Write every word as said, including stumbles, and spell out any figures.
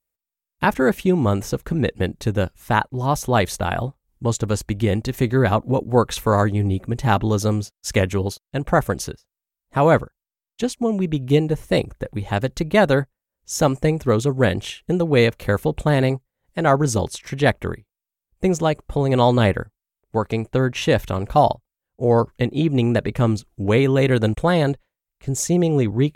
After a few months of commitment to the fat loss lifestyle, most of us begin to figure out what works for our unique metabolisms, schedules, and preferences. However, just when we begin to think that we have it together, something throws a wrench in the way of careful planning and our results trajectory. Things like pulling an all-nighter, working third shift on call, or an evening that becomes way later than planned can seemingly wreak